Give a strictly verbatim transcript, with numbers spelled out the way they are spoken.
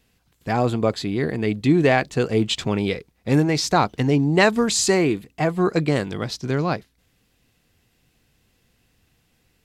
a thousand bucks a year, and they do that till age twenty-eight. And then they stop, and they never save ever again the rest of their life.